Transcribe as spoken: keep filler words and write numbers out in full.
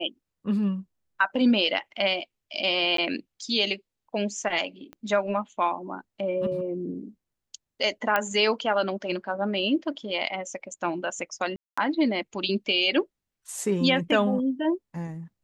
Uhum. A primeira é, é que ele consegue, de alguma forma, Uhum. é, é, trazer o que ela não tem no casamento, que é essa questão da sexualidade, né, por inteiro. Sim, E a então, segunda é.